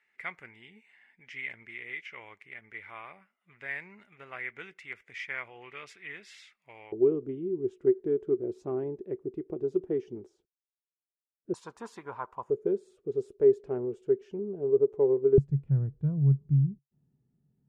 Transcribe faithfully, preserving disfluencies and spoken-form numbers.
company, GmbH or GmbH, then the liability of the shareholders is or will be restricted to their signed equity participations. The statistical hypothesis with a space-time restriction and with a probabilistic character would be